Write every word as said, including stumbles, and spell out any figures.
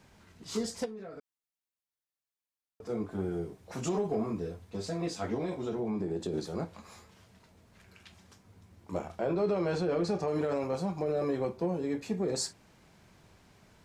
시스템이라든 어떤 그 구조로 보면 돼요. 생리작용의 구조로 보면 되겠죠, 여기서는. 엔도덤에서 여기서 덤이라는 것은 뭐냐면 이것도 이게 피부 에스